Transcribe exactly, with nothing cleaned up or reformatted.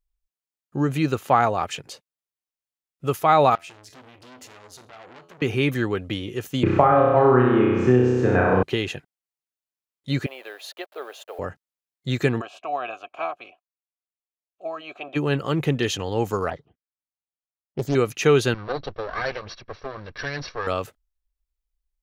Review the file options. The file options give you details about what the behavior would be if the file already exists in that location. You can either skip the restore, you can restore it as a copy, or you can do an unconditional overwrite. If you have chosen multiple items to perform the transfer of,